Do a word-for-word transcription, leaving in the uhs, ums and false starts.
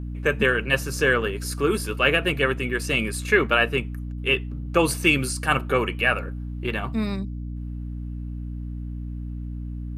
that they're necessarily exclusive. Like, I think everything you're saying is true, but I think it those themes kind of go together, you know? Mm.